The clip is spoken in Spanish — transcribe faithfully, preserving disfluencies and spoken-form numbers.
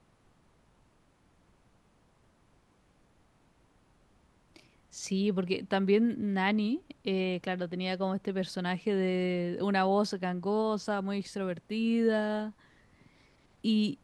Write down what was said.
Sí, porque también Nani, eh, claro, tenía como este personaje de una voz gangosa, muy extrovertida. Y,